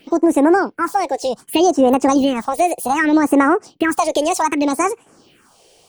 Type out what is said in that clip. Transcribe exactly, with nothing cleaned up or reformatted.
Raconte-nous ce moment. Enfin, quand tu... Ça y est, tu es naturalisée française, c'est d'ailleurs un moment assez marrant. T'es en stage au Kenya sur la table de massage.